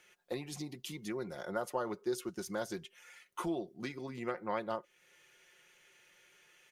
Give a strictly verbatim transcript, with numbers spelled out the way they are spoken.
And you just need to keep doing that. And that's why with this, with this message, cool, legally, you might, might not